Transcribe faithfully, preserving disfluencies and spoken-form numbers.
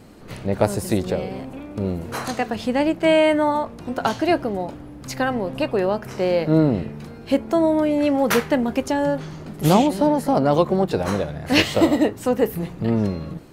寝かせすぎちゃう。うん、なんかやっぱ左手の本当握力も力も結構弱くて、うん、ヘッドの重みにもう絶対負けちゃう。なおさらさ長く持っちゃダメだよね。そしたらそうですね。うん